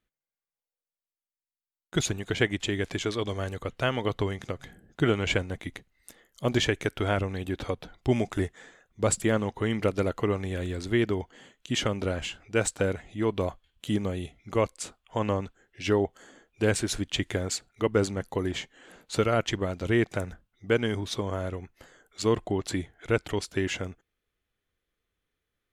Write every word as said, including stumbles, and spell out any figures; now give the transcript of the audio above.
Köszönjük a segítséget és az adományokat támogatóinknak, különösen nekik. Andris egy kettő három négy öt hat, Pumukli, Bastiano Coimbra de la Colonia Védó, Kis András, Dester, Joda, Kínai, Gac, Hanan, Zsó, Delsis with Chickens, Gabez Mekkolis, Sir Archibald Réten, Benő huszonhárom, Zorkóci, Retro Station,